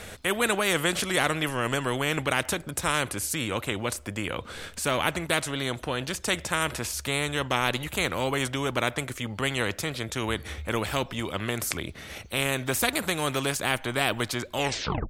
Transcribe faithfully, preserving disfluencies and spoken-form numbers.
It went away eventually. I don't even remember when, but I took the time to see, okay, what's the deal? So I think that's really important. Just take time to scan your body. You can't always do it, but I think if you bring your attention to it, it'll help you immensely. And the second thing on the list after that, which is also